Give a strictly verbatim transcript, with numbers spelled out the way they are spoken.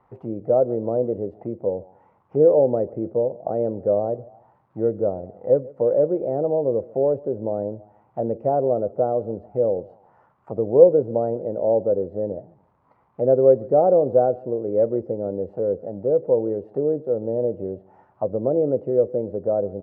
God reminded his people, "Hear, O my people, I am God, your God. For every animal of the forest is mine, and the cattle on a thousand hills. For the world is mine and all that is in it." In other words, God owns absolutely everything on this earth, and therefore we are stewards or managers of the money and material things that God has